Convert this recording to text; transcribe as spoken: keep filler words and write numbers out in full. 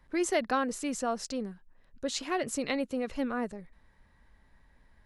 Risa had gone to see Celestina, but she hadn't seen anything of him either.